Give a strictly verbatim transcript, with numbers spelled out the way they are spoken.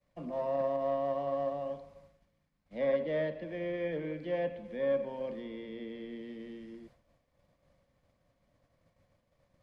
Egyet völgyet beborít.